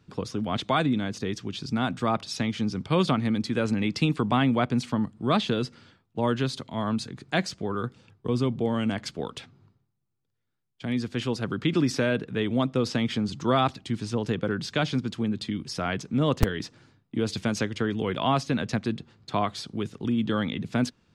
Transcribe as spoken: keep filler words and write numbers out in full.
closely watched by the United States, which has not dropped sanctions imposed on him in two thousand eighteen for buying weapons from Russia's largest arms exporter, Rosoboronexport. Chinese officials have repeatedly said they want those sanctions dropped to facilitate better discussions between the two sides' militaries. U S. Defense Secretary Lloyd Austin attempted talks with Li during a defense